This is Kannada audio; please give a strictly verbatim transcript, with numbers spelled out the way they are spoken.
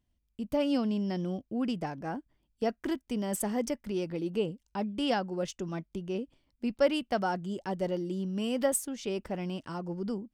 ಇಥೈಯೊನಿನ್ನನು ಊಡಿದಾಗ ಯಕೃತ್ತಿನ ಸಹಜಕ್ರಿಯೆಗಳಿಗೆ ಅಡ್ಡಿಯಾಗುವಷ್ಟು ಮಟ್ಟಿಗೆ ವಿಪರೀತವಾಗಿ ಅದರಲ್ಲಿ ಮೇದಸ್ಸು ಶೇಖರಣೆ ಆಗುವುದು